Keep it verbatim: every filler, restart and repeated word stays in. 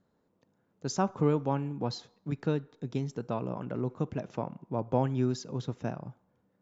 the South Korean won was weaker against the dollar on the local platform while bond yields also fell